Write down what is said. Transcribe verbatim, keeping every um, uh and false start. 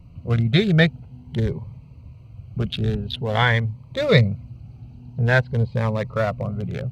what do you do? You make do, which is what I'm doing. And that's going to sound like crap on video.